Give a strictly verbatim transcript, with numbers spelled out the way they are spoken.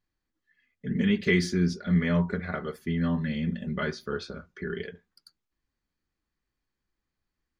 In many cases, a male could have a female name and vice versa, period.